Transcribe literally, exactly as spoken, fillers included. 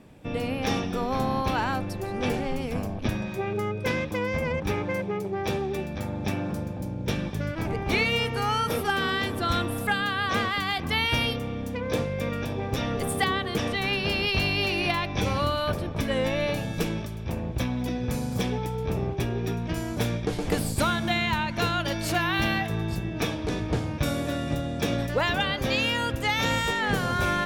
Day I go out to play. The eagle flies on Friday. It's Saturday I go to play. 'Cause Sunday I go to church where I